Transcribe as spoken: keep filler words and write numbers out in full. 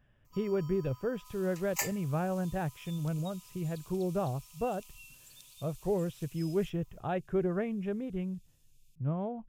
He would be the first to regret any violent action when once he had cooled off, but, of course, if you wish it, I could arrange a meeting. No?